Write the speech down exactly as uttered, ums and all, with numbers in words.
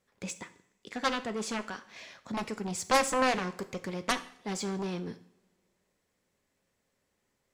でした。いかがだったでしょうか。この曲にスペースメールを送ってくれたラジオネーム